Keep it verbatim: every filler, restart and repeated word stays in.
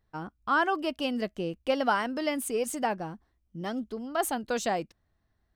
ಆರೋಗ್ಯ ಕೇಂದ್ರಕ್ಕೆ ಕೆಲ್ವು ಆಂಬ್ಯುಲೆನ್ಸ್ ಸೇರ್ಸಿದಾಗ ನಂಗ್ ತುಂಬಾ ಸಂತೋಷ ಆಯ್ತು.